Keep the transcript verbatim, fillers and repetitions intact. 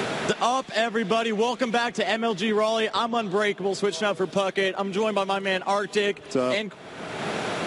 Up, everybody. Welcome back to M L G Raleigh. I'm Unbreakable, switching out for Puckett. I'm joined by my man Arctic. What's up? And